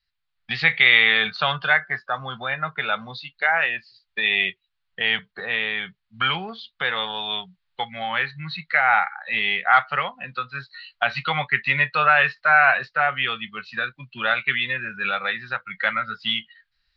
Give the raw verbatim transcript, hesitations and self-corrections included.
Dice que el soundtrack está muy bueno, que la música es este eh, eh, blues, pero como es música eh, afro, entonces así como que tiene toda esta, esta biodiversidad cultural que viene desde las raíces africanas, así